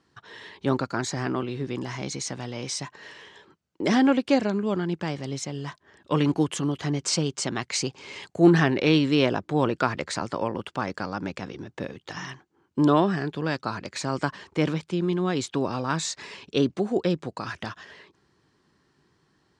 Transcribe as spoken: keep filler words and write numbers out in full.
jonka kanssa hän oli hyvin läheisissä väleissä. Hän oli kerran luonani päivällisellä. Olin kutsunut hänet seitsemäksi, kun hän ei vielä puoli kahdeksalta ollut paikalla, me kävimme pöytään. No, hän tulee kahdeksalta, tervehtii minua, istuu alas, ei puhu, ei pukahda.